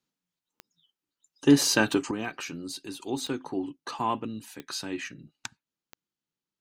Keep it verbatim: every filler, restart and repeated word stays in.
This set of reactions is also called carbon fixation.